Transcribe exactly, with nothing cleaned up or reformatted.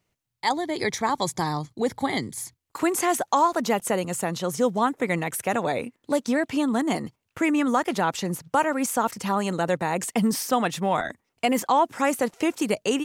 Elevate your travel style with Quince. Quince has all the jet-setting essentials you'll want for your next getaway, like European linen, premium luggage options, buttery soft Italian leather bags, and so much more. And is all priced at fifty to eighty